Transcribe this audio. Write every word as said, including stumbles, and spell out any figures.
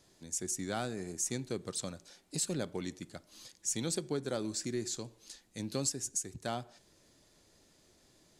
necesidades de cientos de personas. Eso es la política. Si no se puede traducir eso, entonces se está